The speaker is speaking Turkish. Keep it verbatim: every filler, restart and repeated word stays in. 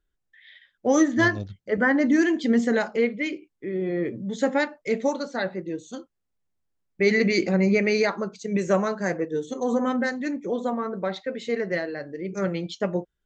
O yüzden Anladım. e, ben de diyorum ki mesela evde e, bu sefer efor da sarf ediyorsun. Belli bir hani yemeği yapmak için bir zaman kaybediyorsun. O zaman ben diyorum ki o zamanı başka bir şeyle değerlendireyim. Örneğin kitap okuyayım.